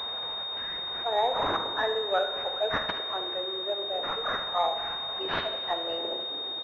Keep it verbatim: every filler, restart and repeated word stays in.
First, I will work focused on the rhythm basis of vision and meaning.